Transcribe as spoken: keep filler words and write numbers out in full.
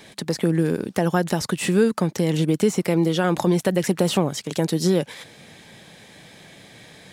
Parce que le, t'as le droit de faire ce que tu veux, quand t'es L G B T, c'est quand même déjà un premier stade d'acceptation. Si quelqu'un te dit